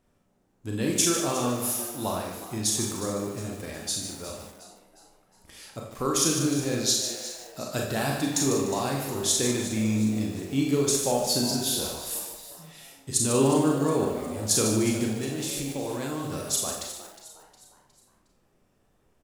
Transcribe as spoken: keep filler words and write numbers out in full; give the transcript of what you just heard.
The nature of life is to grow and advance and develop. A person who has uh, adapted to a life or a state of being in the ego's false sense of self is no longer growing, and so we diminish people around us by